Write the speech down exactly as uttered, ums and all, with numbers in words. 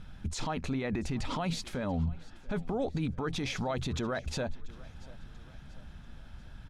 tightly edited heist film have brought the British writer-director